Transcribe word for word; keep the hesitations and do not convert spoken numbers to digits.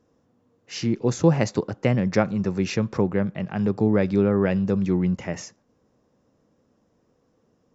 she also has to attend a drug intervention programme and undergo regular random urine test